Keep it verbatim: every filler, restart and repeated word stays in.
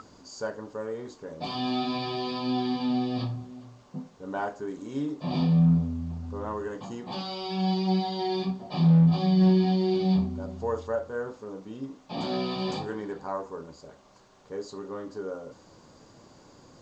second fret A string. Then back to the E. So now we're going to keep that fourth fret there for the B. We're going to need a power chord in a sec. Okay, so we're going to the